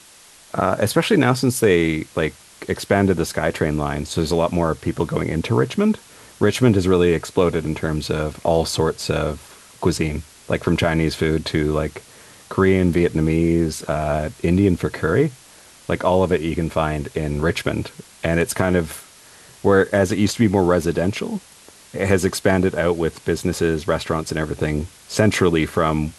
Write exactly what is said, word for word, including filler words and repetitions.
Uh, especially now since they like expanded the SkyTrain line, so there's a lot more people going into Richmond. Richmond has really exploded in terms of all sorts of cuisine, like from Chinese food to like Korean, Vietnamese, uh, Indian for curry. Like all of it you can find in Richmond. And it's kind of where, as it used to be more residential, it has expanded out with businesses, restaurants, and everything centrally from